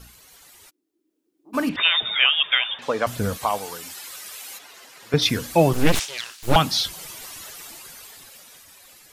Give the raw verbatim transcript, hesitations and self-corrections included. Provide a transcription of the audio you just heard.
How many played up to their power rating this year? Oh, this year. Once.